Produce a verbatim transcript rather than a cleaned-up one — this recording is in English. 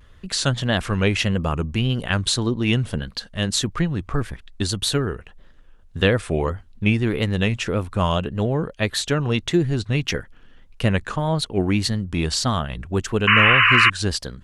Such an affirmation about a being absolutely infinite and supremely perfect is absurd. Therefore, neither in the nature of God nor externally to his nature can a cause or reason be assigned which would annul his existence.